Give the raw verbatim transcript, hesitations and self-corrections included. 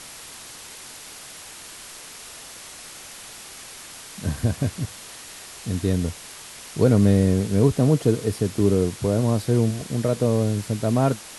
Entiendo. Bueno, me, me gusta mucho ese tour. Podemos hacer un, un rato en Santa Marta